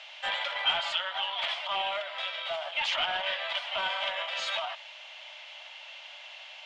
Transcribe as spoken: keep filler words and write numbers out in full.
I circled the parking lot, trying to find a spot.